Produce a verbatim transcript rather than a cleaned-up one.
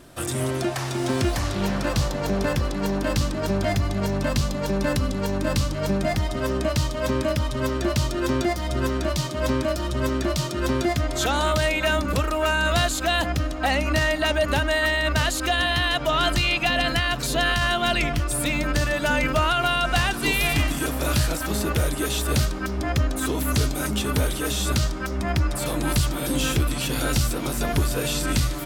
شاویدم پر و مشکه این لبتم مشکه بازیگر نقشه ولی سیندرلای بالا بزی یه وقت از واسه برگشتم صفر من که برگشتم تا مطمئن شدی که هستم ازم گذشتی